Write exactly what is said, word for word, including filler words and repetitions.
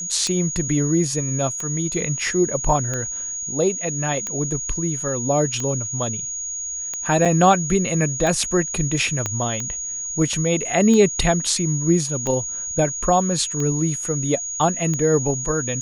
It seemed to be reason enough for me to intrude upon her late at night with the plea for a large loan of money. Had I not been in a desperate condition of mind, which made any attempt seem reasonable that promised relief from the unendurable burden